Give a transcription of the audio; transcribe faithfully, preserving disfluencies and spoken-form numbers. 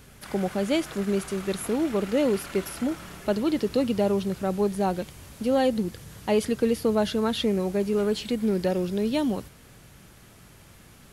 Кому хозяйство вместе с ДРСУ, Гордео и спецсму подводят итоги дорожных работ за год. Дела идут. А если колесо вашей машины угодило в очередную дорожную яму,